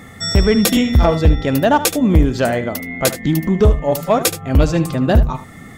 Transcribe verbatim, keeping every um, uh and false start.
Seventy thousand के अंदर आपको मिल जाएगा। But due to the offer Amazon के अंदर आप